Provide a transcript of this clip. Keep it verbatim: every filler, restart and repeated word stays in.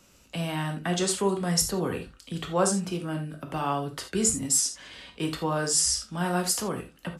and I just wrote my story. It wasn't even about business. It was my life story, a